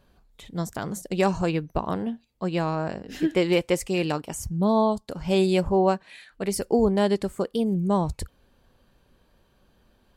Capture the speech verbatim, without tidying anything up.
någonstans. Och jag har ju barn. Och jag det, vet, det ska ju lagas mat och hej och hå. Och det är så onödigt att få in mat.